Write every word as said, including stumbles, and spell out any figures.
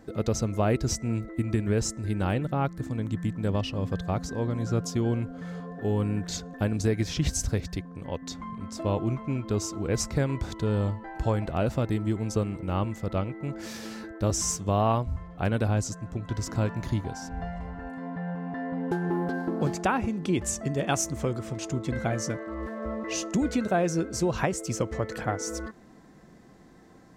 das am weitesten in den Westen hineinragte von den Gebieten der Warschauer Vertragsorganisation und einem sehr geschichtsträchtigen Ort. Und zwar unten das U S-Camp, der Point Alpha, dem wir unseren Namen verdanken. Das war einer der heißesten Punkte des Kalten Krieges. Und dahin geht's in der ersten Folge von Studienreise. Studienreise, so heißt dieser Podcast.